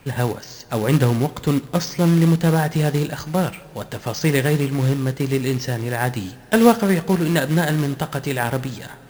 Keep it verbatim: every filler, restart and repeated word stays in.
الهوس أو عندهم وقت أصلا لمتابعة هذه الأخبار والتفاصيل غير المهمة للإنسان العادي. الواقع يقول إن أبناء المنطقة العربية